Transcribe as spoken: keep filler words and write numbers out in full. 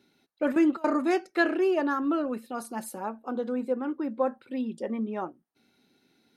Rydw i'n gorfod gyrru yn aml wythnos nesaf, ond dydw i ddim yn gwybod pryd yn union.